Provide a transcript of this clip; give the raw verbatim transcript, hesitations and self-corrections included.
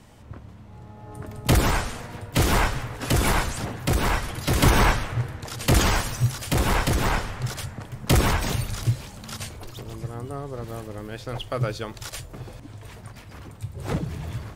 Dobra, dobra, dobra. Miałem spada, ziom.